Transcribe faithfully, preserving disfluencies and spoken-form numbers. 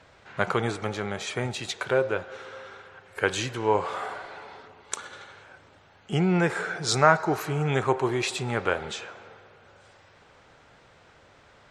Na koniec będziemy święcić kredę, kadzidło. Innych znaków i innych opowieści nie będzie.